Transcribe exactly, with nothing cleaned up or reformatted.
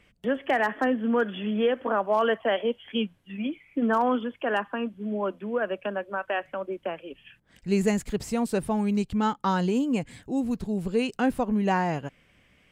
Jusqu'à la fin du mois de juillet pour avoir le tarif réduit, sinon jusqu'à la fin du mois d'août avec une augmentation des tarifs. Les inscriptions se font uniquement en ligne où vous trouverez un formulaire.